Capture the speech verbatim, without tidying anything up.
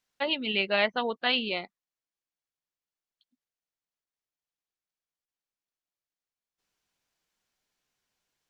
ही मिलेगा, ऐसा होता ही है।